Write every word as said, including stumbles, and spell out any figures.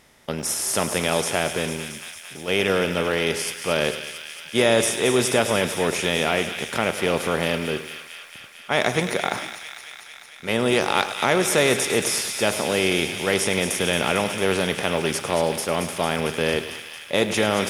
and something else happened later in the race. But yes, it was definitely unfortunate. I kind of feel for him. But I, I think uh, mainly, I, I would say it's it's definitely racing incident. I don't think there was any penalties called, so I'm fine with it. Ed Jones,